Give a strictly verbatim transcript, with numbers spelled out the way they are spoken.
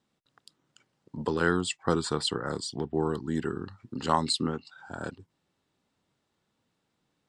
Blair's predecessor as Labour leader, John Smith, had